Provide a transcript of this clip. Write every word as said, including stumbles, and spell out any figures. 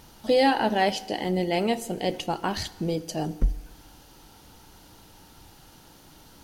Moria erreichte eine Länge von etwa acht Metern.